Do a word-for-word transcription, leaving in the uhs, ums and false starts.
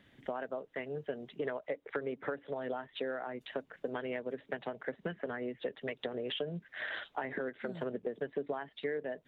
thought about things. And, you know, it, for me personally, last year, I took the money I would have spent on Christmas and I used it to make donations. I heard from mm. some of the businesses last year that